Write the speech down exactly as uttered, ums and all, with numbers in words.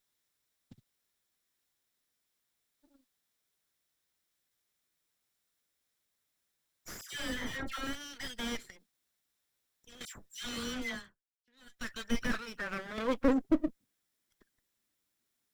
Yo en el D F. Sí, los tacos de carnitas, ¿no?